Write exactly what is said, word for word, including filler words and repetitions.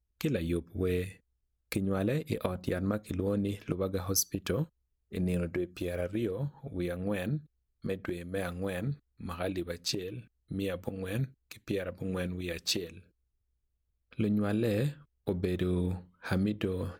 ki layub wer kinywale i ot yat ma kilwongo ni Lubaga Hospital i nino dwe pyera aryo wi ang'wen me dwe me ang'wen maka alip acel mia abung'wen ki pyera abung'wen wi acel. Lunywale obedo Hamido